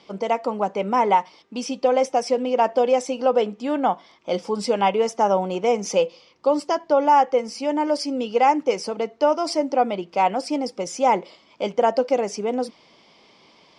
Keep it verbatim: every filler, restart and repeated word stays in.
frontera con Guatemala, visitó la estación migratoria Siglo veintiuno. El funcionario estadounidense constató la atención a los inmigrantes, sobre todo centroamericanos, y en especial el trato que reciben los